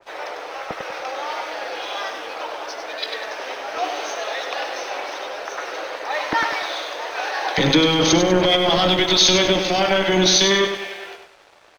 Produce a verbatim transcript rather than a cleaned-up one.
In the four by one hundred meter circle, final, we will see